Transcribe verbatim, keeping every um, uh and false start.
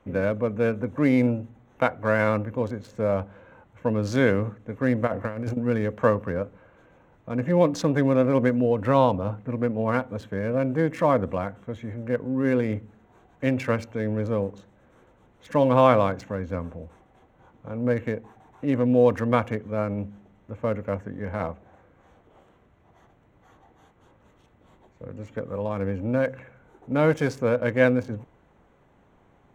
there, but the, the green background, because it's uh, from a zoo, the green background isn't really appropriate. And if you want something with a little bit more drama, a little bit more atmosphere, then do try the black, because you can get really interesting results. Strong highlights, for example, and make it even more dramatic than the photograph that you have. So just get the line of his neck. Notice that, again, this is